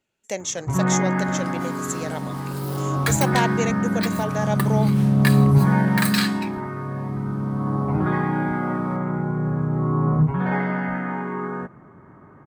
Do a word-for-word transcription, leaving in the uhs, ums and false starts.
tension sexual tension bi nekk ci yaramam bi te sa baat bi rek du ko defal dara bro